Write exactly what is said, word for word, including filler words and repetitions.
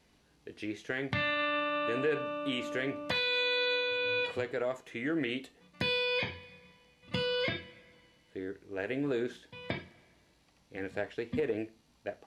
the G string, then the E string, click it off to your meat, so you're letting loose, and it's actually hitting that